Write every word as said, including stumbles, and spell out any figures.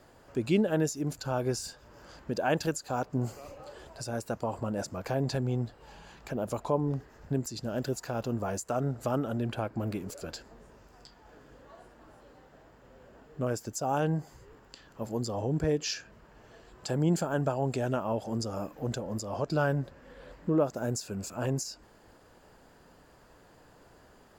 Beginn eines Impftages mit Eintrittskarten. Das heißt, da braucht man erstmal keinen Termin, kann einfach kommen, nimmt sich eine Eintrittskarte und weiß dann, wann an dem Tag man geimpft wird. Neueste Zahlen auf unserer Homepage. Terminvereinbarung gerne auch unserer, unter unserer Hotline null acht eins fünf eins